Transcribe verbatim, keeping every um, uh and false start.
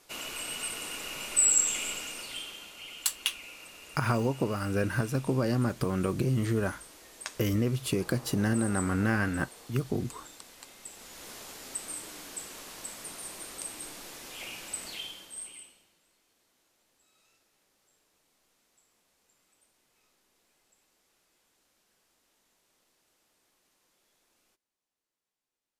Ahabw'okubanza nihaza kubayo amatondo g'enjura eine ebicweka kinaana na munaana by'okugwa.